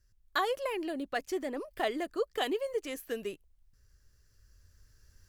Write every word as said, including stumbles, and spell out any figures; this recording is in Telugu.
ఐర్లాండ్లోని పచ్చదనం కళ్లకు కనువిందు చేస్తుంది.